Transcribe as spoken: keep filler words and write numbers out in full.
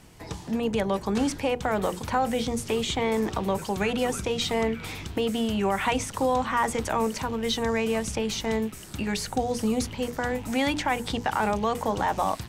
Maybe a local newspaper, a local television station, a local radio station. Maybe your high school has its own television or radio station, your school's newspaper. Really try to keep it on a local level.